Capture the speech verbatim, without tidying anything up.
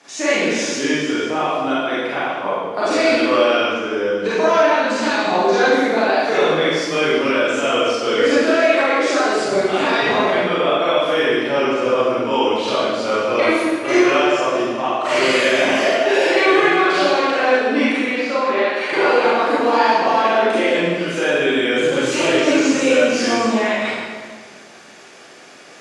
Since? Since apart from that big catapult. I'll tell you. The Bryan Adams catapult, I don't think about that film. It's a big spoon, wasn't it? A salad spoon. It's a very great salad spoon. I can't remember, but I've got a feeling Cole was up on the board and shot himself up. It was like something up. It was very much like uh, nuclear insomniac. Curled up like a white albino kitten. Pretending he was a insomniac.